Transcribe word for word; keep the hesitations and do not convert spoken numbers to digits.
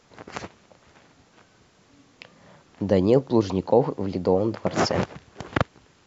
даниил плужников в ледовом дворце